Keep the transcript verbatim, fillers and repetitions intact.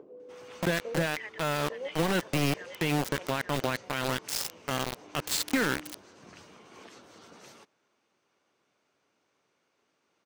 that, that uh, one of the things that black-on-black violence um, obscures